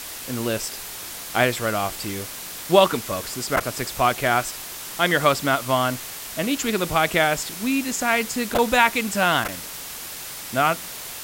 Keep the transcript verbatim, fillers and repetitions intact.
in the list I just read off to you. Welcome, folks, to the SmackDown six podcast. I'm your host, Matt Vaughn, and each week on the podcast, we decide to go back in time. Not